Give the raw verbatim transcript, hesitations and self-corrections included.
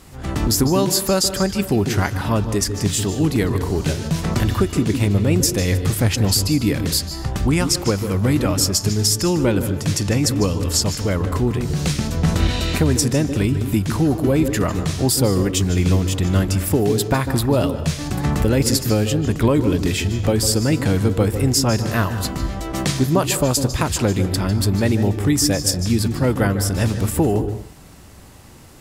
was the world's first twenty-four track hard disk digital audio recorder and quickly became a mainstay of professional studios. We ask whether the Radar system is still relevant in today's world of software recording. Coincidentally, the Korg Wavedrum, also originally launched in ninety-four, is back as well. The latest version, the Global Edition, boasts a makeover both inside and out. With much faster patch loading times and many more presets and user programs than ever before,